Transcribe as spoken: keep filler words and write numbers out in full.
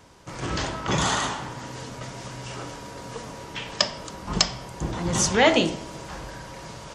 And it's ready.